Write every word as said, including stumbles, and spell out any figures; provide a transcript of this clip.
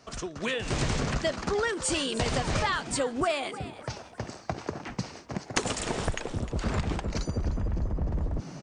To win. The blue team is about to win.